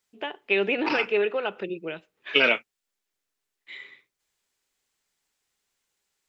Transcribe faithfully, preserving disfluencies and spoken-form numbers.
que no tiene nada Ah, que ver con las películas. claro.